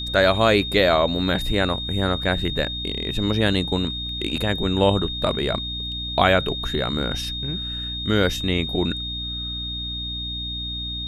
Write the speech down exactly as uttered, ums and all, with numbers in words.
ja haikea on mun mielestä hieno, hieno käsite. Semmosia niin kuin ikään kuin lohduttavia ajatuksia myös. Mm. Myös niin kuin